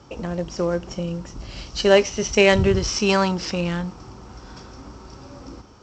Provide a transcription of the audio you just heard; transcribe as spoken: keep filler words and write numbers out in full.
not absorb things. She likes to stay under the ceiling fan.